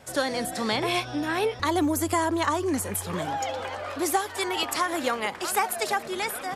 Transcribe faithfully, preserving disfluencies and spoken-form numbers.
Hast du ein Instrument? Äh, nein. Alle Musiker haben ihr eigenes Instrument. Besorg dir eine Gitarre, Junge. Ich setz dich auf die Liste.